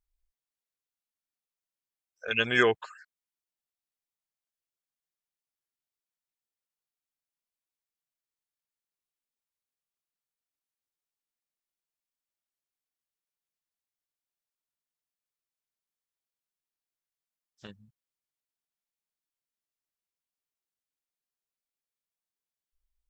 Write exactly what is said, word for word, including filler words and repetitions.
Önemi yok. Hı hı.